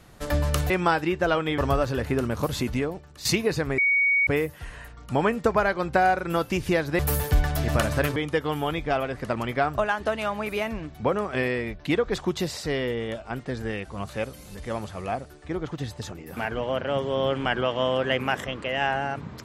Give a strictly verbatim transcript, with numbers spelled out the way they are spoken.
En Madrid, a la Uniformado has elegido el mejor sitio. Sigues en Mediaset. Momento para contar noticias de... Y para estar en veinte con Mónica Álvarez. ¿Qué tal, Mónica? Hola, Antonio, muy bien. Bueno, eh, quiero que escuches, eh, antes de conocer de qué vamos a hablar, quiero que escuches este sonido. Más luego robos, más luego la imagen que da...